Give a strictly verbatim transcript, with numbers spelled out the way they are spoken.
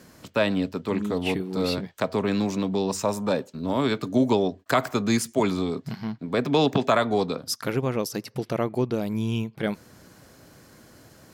Тайне это только Ничего вот, себе. которые нужно было создать. Но это Google как-то доиспользует. Угу. Это было полтора года. Скажи, пожалуйста, эти полтора года, они прям